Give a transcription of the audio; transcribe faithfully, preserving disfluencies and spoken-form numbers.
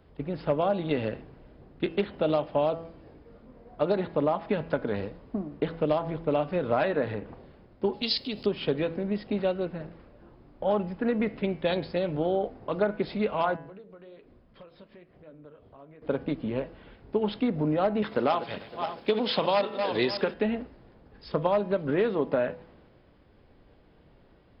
लेकिन सवाल ये है कि इख्तलाफात अगर इख्तलाफ की हद तक रहे, इख्तलाफ इख्तलाफ राय रहे, तो इसकी तो शरीयत में भी इसकी इजाज़त है। और जितने भी थिंक टैंक्स हैं वो अगर किसी आज बड़े बड़े फलसफे के अंदर आगे तरक्की की है तो उसकी बुनियादी इख्तलाफ है कि वो सवाल रेज करते हैं। सवाल जब रेज होता है